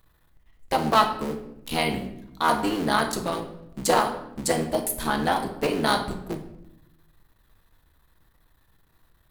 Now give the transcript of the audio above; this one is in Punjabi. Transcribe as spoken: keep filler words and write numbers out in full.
ਤੰਬਾਕੂ, ਖੈਣੀ ਆਦਿ ਨਾ ਚਬਾਓ ਜਾਂ ਜਨਤਕ ਸਥਾਨਾਂ ਉੱਤੇ ਨਾ ਥੁੱਕੋ।